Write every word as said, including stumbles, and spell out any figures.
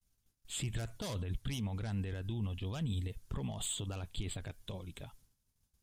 Si trattò del primo grande raduno giovanile promosso dalla Chiesa cattolica.